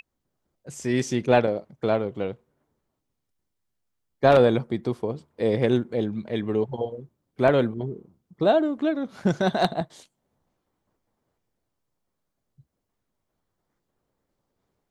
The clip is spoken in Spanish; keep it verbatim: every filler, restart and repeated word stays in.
Sí, sí, claro, claro, claro. Claro, de los pitufos. Es el, el, el brujo. Claro, el brujo. Claro, claro.